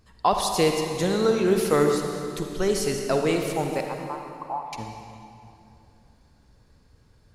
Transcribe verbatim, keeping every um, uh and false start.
Upstate generally refers to places away from the Atlantic Ocean.